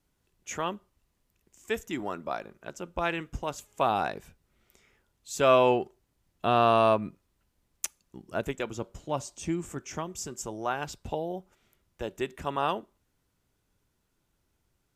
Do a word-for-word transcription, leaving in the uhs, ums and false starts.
Trump, fifty-one Biden. That's a Biden plus five. So um, I think that was a plus two for Trump since the last poll that did come out.